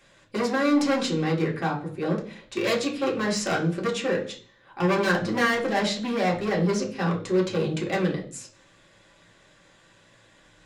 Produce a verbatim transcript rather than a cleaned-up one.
It is my intention, my dear Copperfield, to educate my son for the Church. I will not deny that I should be happy on his account to attain to eminence.